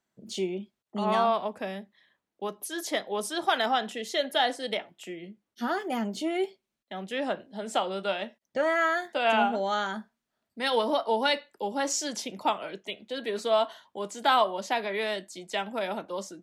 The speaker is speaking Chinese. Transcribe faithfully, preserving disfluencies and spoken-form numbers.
G， 你呢？哦、oh, ，OK， 我之前我是换来换去，现在是两 G 啊，两 G， 两 G 很很少，对不对？对啊，对啊，怎么活啊？没有，我会我会我会视情况而定，就是比如说我知道我下个月即将会有很多时